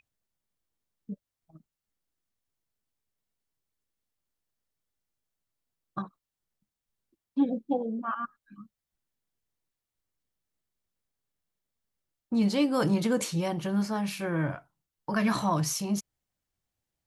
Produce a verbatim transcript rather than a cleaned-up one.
哦，天呐，你这个你这个体验真的算是，我感觉好新鲜。